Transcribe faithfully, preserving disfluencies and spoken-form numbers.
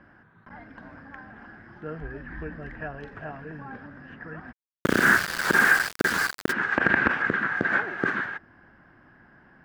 So it's quite like how it, how it is straight.